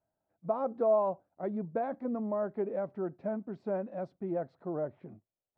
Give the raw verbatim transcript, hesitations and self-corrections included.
Bob Dahl, are you back in the market after a ten percent S P X correction?